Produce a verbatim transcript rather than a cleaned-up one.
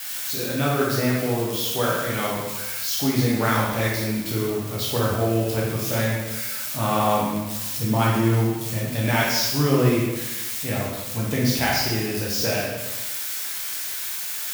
So another example of square, you know, squeezing round pegs into a square hole type of thing, um, in my view, and, and that's really, you know, when things cascade, as I said.